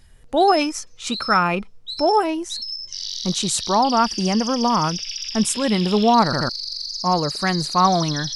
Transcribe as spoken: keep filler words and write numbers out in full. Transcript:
"Boys!" she cried. "Boys!" And she sprawled off the end of her log and slid into the water, all her friends following her.